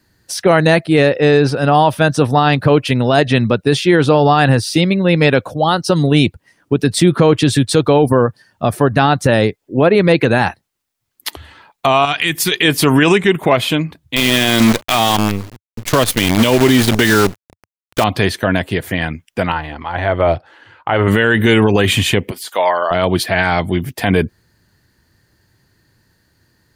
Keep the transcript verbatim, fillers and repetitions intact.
Scarnecchia is an offensive line coaching legend, but this year's O-line has seemingly made a quantum leap with the two coaches who took over uh, for Dante. What do you make of that? Uh, it's it's a really good question, and um, trust me, nobody's a bigger Dante Scarnecchia fan than I am. I have a I have a very good relationship with Scar. I always have. We've attended